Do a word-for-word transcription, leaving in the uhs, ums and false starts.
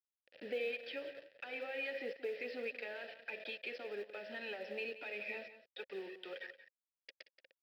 De hecho, hay varias especies ubicadas aquí que sobrepasan las mil parejas reproductoras.